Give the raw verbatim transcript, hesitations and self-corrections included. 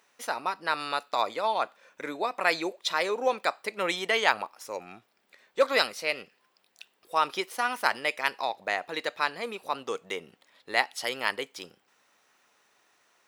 ที่สามารถนำมาต่อยอดหรือว่าประยุกต์ใช้ร่วมกับเทคโนโลยีได้อย่างเหมาะสมยกตัวอย่างเช่นความคิดสร้างสรรค์ในการออกแบบผลิตภัณฑ์ให้มีความโดดเด่นและใช้งานได้จริง